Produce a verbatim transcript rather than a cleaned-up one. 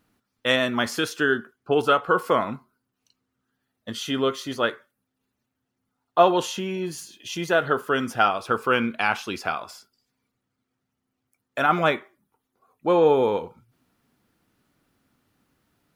And my sister pulls up her phone and she looks, she's like, oh, well, she's, she's at her friend's house, her friend Ashley's house. And I'm like, whoa, whoa, whoa.